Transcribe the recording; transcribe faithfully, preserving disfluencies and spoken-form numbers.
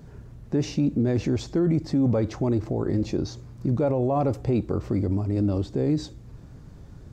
This sheet measures thirty-two by twenty-four inches. You've got a lot of paper for your money in those days.